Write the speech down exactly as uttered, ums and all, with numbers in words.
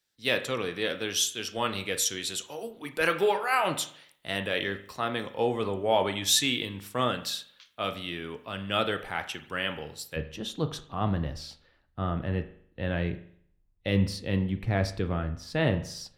Yeah, totally. Yeah, there's there's one he gets to. He says, "Oh, we better go around," and uh, you're climbing over the wall, but you see in front of you another patch of brambles that just looks ominous. Um, and it and I and and you cast divine sense,